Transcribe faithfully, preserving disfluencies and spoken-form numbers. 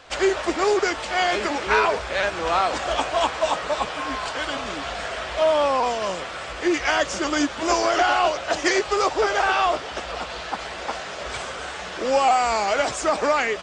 He blew the candle he blew out. The candle out. Are you kidding me? Oh, he actually blew it out. He blew it out. Wow, that's all right.